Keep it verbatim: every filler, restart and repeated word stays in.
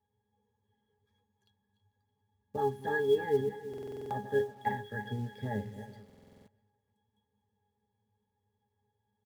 From Fayuri of the African coast.